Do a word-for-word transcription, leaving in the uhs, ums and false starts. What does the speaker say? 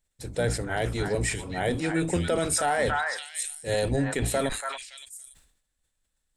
بتاعي في ميعادي وبمشي في ميعادي، وبيكون ثماني ساعات. آه، ممكن فعلا